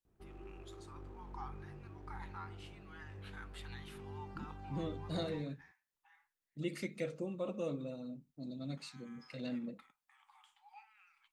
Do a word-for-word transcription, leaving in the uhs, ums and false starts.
مسلسلات الواقع، لأن الواقع إحنا عايشينه يعني، فمش هنعيش في الواقع ولا في ايوه. خيال. ليك في الكرتون برضه ولا ولا مالكش في الكلام ده؟ الكرتون